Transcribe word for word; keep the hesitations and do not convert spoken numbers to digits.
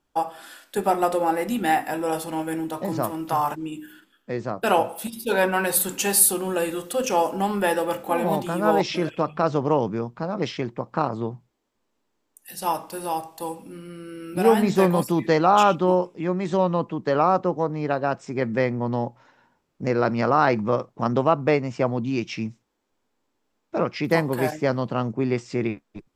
tu hai parlato male di me e allora sono venuto a Esatto, confrontarmi. esatto. Però, visto che non è successo nulla di tutto ciò, non vedo per quale No, canale motivo. scelto a caso proprio, canale scelto a caso. Esatto, esatto. Mm, Io mi veramente sono cose che faccio. tutelato, io mi sono tutelato con i ragazzi che vengono nella mia live. Quando va bene siamo dieci, però ci tengo Ok. che stiano tranquilli e sereni.